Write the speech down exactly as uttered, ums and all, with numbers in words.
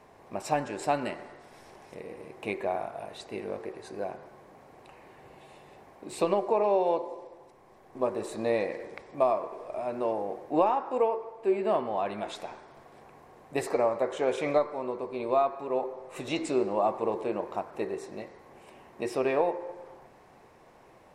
まあ、さんじゅうさんねん、えー、経過しているわけですが、その頃はですね、まあ、あのワープロというのはもうありました。ですから私は進学校の時にワープロ、富士通のワープロというのを買ってですね、でそれを